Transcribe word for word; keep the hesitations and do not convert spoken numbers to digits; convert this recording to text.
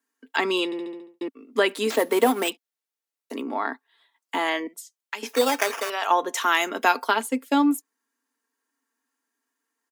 I mean, like you said, they don't make anymore. And I feel like I say that all the time about classic films.